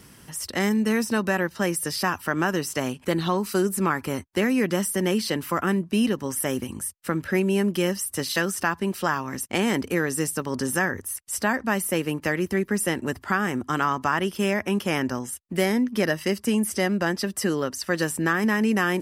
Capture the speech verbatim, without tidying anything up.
And there's no better place to shop for Mother's Day than Whole Foods Market. They're your destination for unbeatable savings. From premium gifts to show-stopping flowers and irresistible desserts. Start by saving thirty-three percent with Prime on all body care and candles. Then get a fifteen-stem bunch of tulips for just nine ninety-nine